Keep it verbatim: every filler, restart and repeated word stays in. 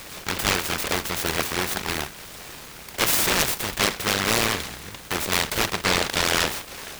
intelligence agency has recently assessed that the Pandora is now capable of